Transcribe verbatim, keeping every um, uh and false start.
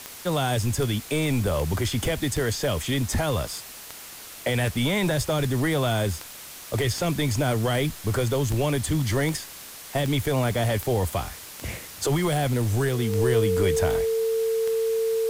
realize until the end, though, because she kept it to herself. She didn't tell us. And at the end, I started to realize, okay, something's not right, because those one or two drinks had me feeling like I had four or five. So we were having a really, really good time.